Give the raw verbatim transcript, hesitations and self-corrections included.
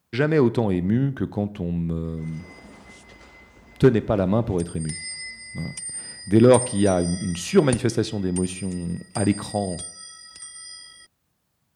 Jamais autant ému que quand on me tenait pas la main pour être ému. Voilà. Dès lors qu'il y a une, une surmanifestation d'émotions à l'écran,